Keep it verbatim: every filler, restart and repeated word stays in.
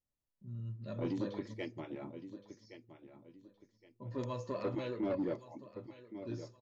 Mhm. Ja, All muss diese man ja, weil Tricks sonst. kennt man ja, all diese Tricks kennt man ja, all diese Tricks kennt Und man für ja. was du Das wird einmal immer wieder kommen, das wird immer wieder das, kommen.